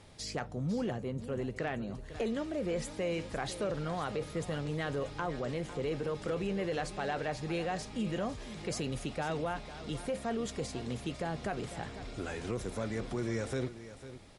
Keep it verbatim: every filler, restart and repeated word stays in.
se acumula dentro del cráneo. El nombre de este trastorno, a veces denominado agua en el cerebro, proviene de las palabras griegas hidro, que significa agua, y céfalus, que significa cabeza. La hidrocefalia puede hacer